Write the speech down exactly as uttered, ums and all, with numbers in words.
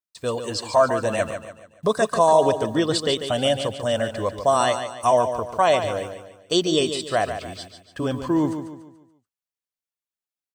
is harder than ever. Book a call with the Real Estate Financial Planner to apply our proprietary eighty-eight strategies to improve